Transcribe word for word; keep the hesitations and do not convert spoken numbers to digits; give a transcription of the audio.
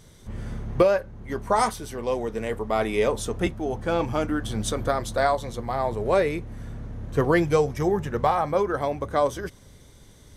But your prices are lower than everybody else, so people will come hundreds and sometimes thousands of miles away to Ringgold, Georgia to buy a motorhome because there's